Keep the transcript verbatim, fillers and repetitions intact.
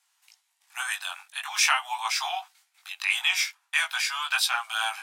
Röviden, egy újságolvasó, mint én is, értesül december